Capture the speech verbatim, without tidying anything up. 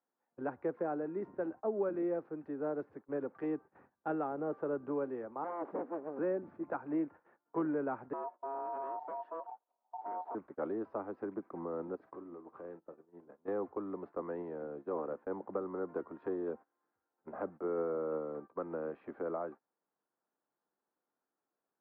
الحكافي على الليستة الأولية في انتظار استكمال بقية العناصر الدولية. مع زال في تحليل كل الأحداث. سلتك عليه صح يسر بكم الناس كل المخاين تغنين هنا وكل مستمعي جوهرة فهم. قبل ما نبدأ كل شيء نحب نتمنى الشفاء العاجل